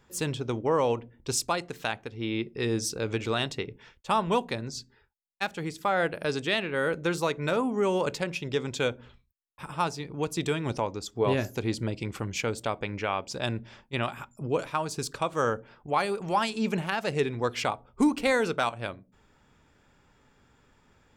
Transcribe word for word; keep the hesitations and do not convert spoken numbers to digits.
into the world despite the fact that he is a vigilante. Tom Wilkins, after he's fired as a janitor, there's like no real attention given to how's he, what's he doing with all this wealth yeah. that he's making from show-stopping jobs, and you know how, what how is his cover? Why why even have a hidden workshop? Who cares about him?